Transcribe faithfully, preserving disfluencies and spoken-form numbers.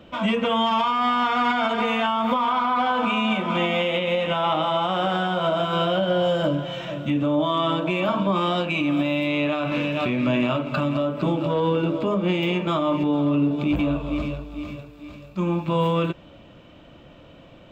ਜਦੋਂ ਆ ਗਿਆ ਮਾਗੀ ਮੇਰਾ, ਜਦੋਂ ਆ ਗਿਆ ਮਾਗੀ ਮੇਰਾ, फिर मैं आखांगा तू बोल पवे ना बोल पिया, तू बोल।